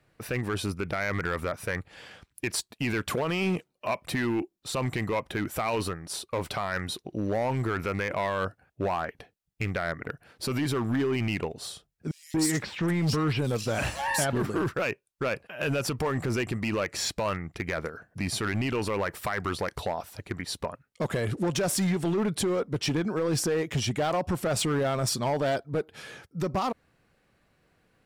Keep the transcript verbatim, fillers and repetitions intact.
thing versus the diameter of that thing. It's either twenty up to, some can go up to thousands of times longer than they are wide in diameter. So these are really needles. The extreme version of that. Absolutely. Right, right. And that's important because they can be like spun together. These sort of needles are like fibers like cloth that can be spun. Okay. Well, Jesse, you've alluded to it, but you didn't really say it because you got all professory on us and all that. But the bottom